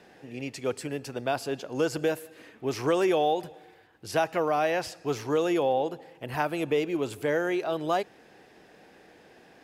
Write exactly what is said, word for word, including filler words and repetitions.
You need to go tune into the message. Elizabeth was really old. Zacharias was really old. And having a baby was very unlikely.